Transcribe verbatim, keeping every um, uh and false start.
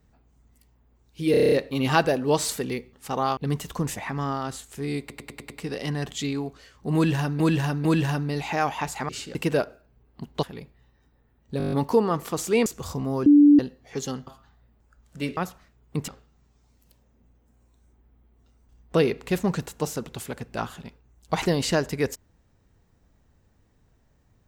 هي يعني هذا الوصف اللي فراغ. لما انت تكون في حماس في كذا انرجي وملهم ملهم ملهم من الحياة وحاس حماس كذا متصلين. لما نكون منفصلين بخمول حزن دي انت. طيب كيف ممكن تتصل بطفلك الداخلي؟ واحدة من الأشياء تقدر